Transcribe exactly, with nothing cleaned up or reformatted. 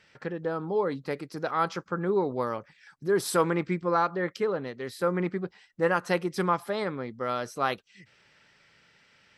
could have done more. You take it to the entrepreneur world. There's so many people out there killing it. There's so many people. Then I take it to my family, bro. It's like,